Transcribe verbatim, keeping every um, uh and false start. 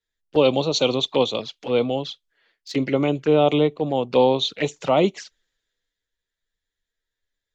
podemos hacer dos cosas. Podemos simplemente darle como dos strikes